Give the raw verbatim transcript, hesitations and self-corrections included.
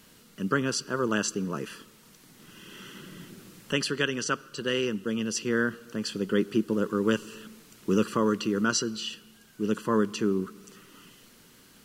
and bring us everlasting life. Thanks for getting us up today and bringing us here. Thanks for the great people that we're with. We look forward to your message. We look forward to